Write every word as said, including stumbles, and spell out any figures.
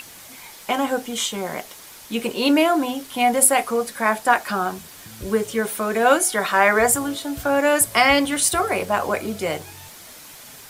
and I hope you share it. You can email me, Candace at Cool to Craft dot com, with your photos, your high resolution photos, and your story about what you did.